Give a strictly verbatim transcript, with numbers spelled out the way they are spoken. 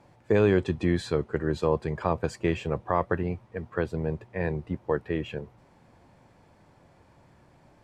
Failure to do so could result in confiscation of property, imprisonment, and deportation.